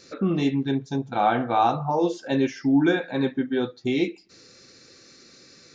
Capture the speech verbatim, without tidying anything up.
neben dem zentralen Warenhaus eine Schule, eine Bibliothek.